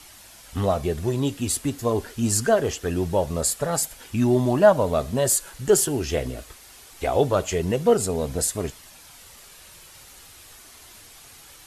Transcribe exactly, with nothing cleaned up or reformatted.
Младият войник изпитвал изгаряща любовна страст и умолявал Агнес да се оженят. Тя обаче не бързала да свърши